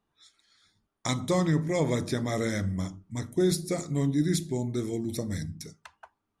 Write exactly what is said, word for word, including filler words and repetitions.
Antonio prova a chiamare Emma, ma questa non gli risponde volutamente.